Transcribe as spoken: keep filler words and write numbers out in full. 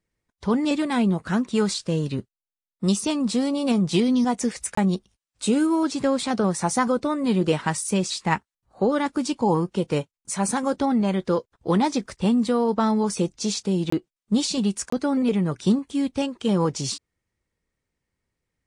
トンネル内の換気をしている。にせんじゅうにねんじゅうにがつふつかに中央自動車道笹子トンネルで発生した崩落事故を受けて笹子トンネルと同じく天井板を設置している西律子トンネルの緊急点検を実施。